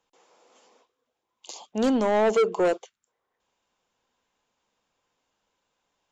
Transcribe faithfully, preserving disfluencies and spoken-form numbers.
не новый год